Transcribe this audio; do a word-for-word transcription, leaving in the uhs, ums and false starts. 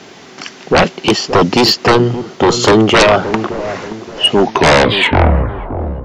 What is the distance to Senja Sogacha?